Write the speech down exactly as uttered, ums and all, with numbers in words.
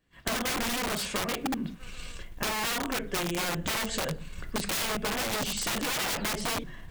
And the mother was frightened. And Margaret, the uh, daughter, was going by and she said, "Look, Lizzie,